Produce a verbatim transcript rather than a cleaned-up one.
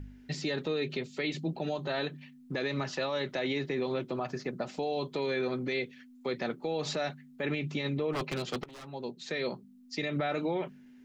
es cierto de que Facebook como tal da demasiados detalles de dónde tomaste cierta foto, de dónde fue tal cosa, permitiendo lo que nosotros llamamos doxeo. Sin embargo,